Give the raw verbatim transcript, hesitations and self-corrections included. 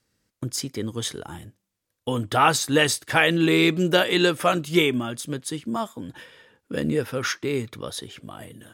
und zieht den Rüssel ein. »Und das lässt kein lebender Elefant jemals mit sich machen, wenn ihr versteht, was ich meine.«